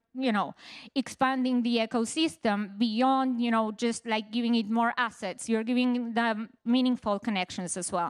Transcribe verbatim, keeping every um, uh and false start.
you know, expanding the ecosystem beyond, you know, just like giving it more assets. You're giving them meaningful connections as well.